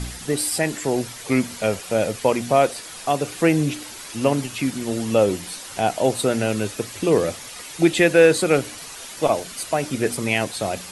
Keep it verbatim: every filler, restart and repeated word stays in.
This central group of, uh, of body parts are the fringed longitudinal lobes, uh, also known as the pleura, which are the sort of, well, spiky bits on the outside.